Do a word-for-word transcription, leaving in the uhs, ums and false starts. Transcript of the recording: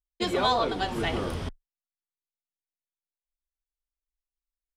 什么我能够在。